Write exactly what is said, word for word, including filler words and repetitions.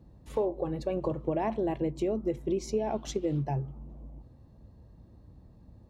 Fou quan es va incorporar la regió de Frísia Occidental.